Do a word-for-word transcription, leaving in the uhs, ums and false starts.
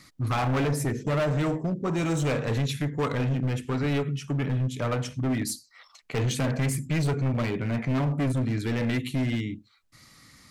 Vai amolecer. Você vai ver o quão poderoso é. A gente ficou, a gente, minha esposa e eu que descobri, a gente, ela descobriu isso. Que a gente tem esse piso aqui no banheiro, né? Que não é um piso liso, ele é meio que